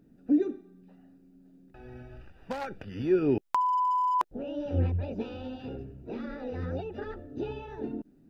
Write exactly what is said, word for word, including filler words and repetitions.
You... Fuck you. We represent the Lollipop Guild.